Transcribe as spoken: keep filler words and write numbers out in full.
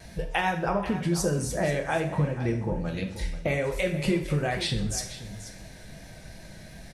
Um, ama-producers ayikhona kule ngoma le, M K Productions.